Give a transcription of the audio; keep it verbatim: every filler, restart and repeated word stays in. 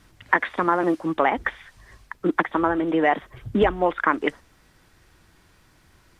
extremadament complex, extremadament divers, i amb molts canvis.